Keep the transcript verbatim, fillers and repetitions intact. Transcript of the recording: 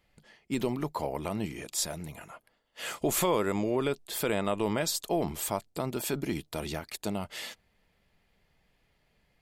i de lokala nyhetssändningarna. Och föremålet för en av de mest omfattande förbrytarjakterna